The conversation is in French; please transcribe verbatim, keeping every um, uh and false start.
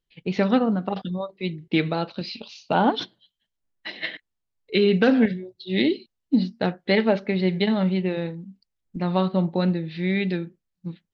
Et c'est vrai qu'on n'a pas vraiment pu débattre sur ça. Et donc aujourd'hui, je t'appelle parce que j'ai bien envie de d'avoir ton point de vue, de